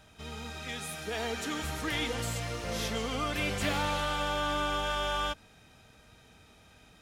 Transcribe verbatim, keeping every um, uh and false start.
Is there to free us? Should he die?